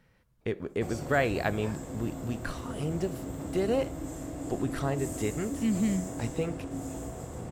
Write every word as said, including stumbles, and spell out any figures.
it it was great. I mean, we, we kind of did it, but we kind of didn't. Mm-hmm. I think